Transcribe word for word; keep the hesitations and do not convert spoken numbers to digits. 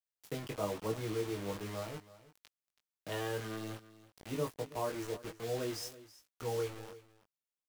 think about what you really want in life. And, you know, for parties that you're always going